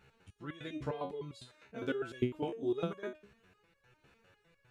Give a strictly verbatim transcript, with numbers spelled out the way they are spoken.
breathing problems, and there is a, quote, limited